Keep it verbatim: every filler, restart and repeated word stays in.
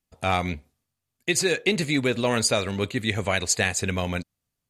Um, it's an interview with Lauren Southern. We'll give you her vital stats in a moment.